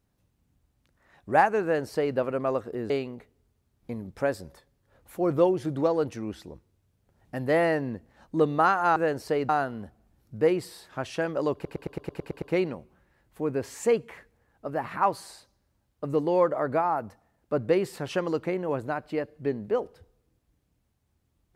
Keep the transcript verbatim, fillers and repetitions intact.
Rather than say David HaMelech is saying in present, for those who dwell in Jerusalem, and then L'ma'a then say an Beis Hashem Elokeinu, for the sake of the house of the Lord our God, but Beis Hashem Elokeinu has not yet been built.